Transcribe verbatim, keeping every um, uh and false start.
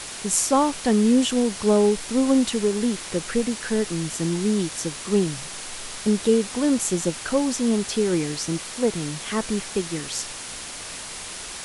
The soft, unusual glow threw into relief the pretty curtains and wreaths of green, and gave glimpses of cozy interiors and flitting, happy figures.